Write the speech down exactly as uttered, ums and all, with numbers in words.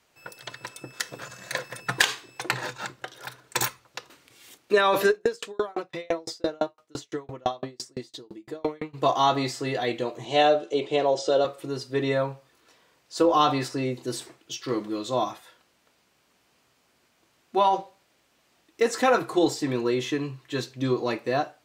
Now, if this were on a panel setup, the strobe would obviously still be going, but obviously I don't have a panel set up for this video, so obviously this strobe goes off. Well, it's kind of a cool simulation, just do it like that.